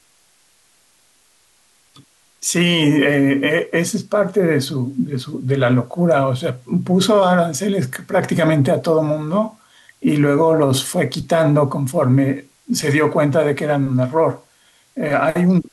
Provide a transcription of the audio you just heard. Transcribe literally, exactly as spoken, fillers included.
Sí, eh, eh, esa es parte de su, de su, de la locura. O sea, puso aranceles que prácticamente a todo mundo y luego los fue quitando conforme se dio cuenta de que eran un error. Eh, hay un